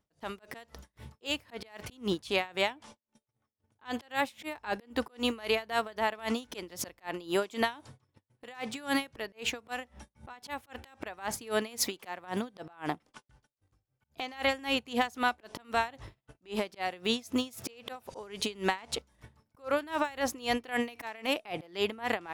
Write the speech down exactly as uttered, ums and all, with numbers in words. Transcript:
પ્રથમ વખત એક હજારથી નીચે આવ્યા. આંતરરાષ્ટ્રીય આગંતુકોની મર્યાદા વધારવાની કેન્દ્ર સરકારની યોજના. રાજ્યો અને પ્રદેશો પર પાછા ફરતા પ્રવાસીઓને સ્વીકારવાનું દબાણ. એનઆરએલના ઇતિહાસમાં પ્રથમવાર બે હજાર વીસની state of origin match corona virus નિયંત્રણને કારણે એડલેડમાં રમાશે.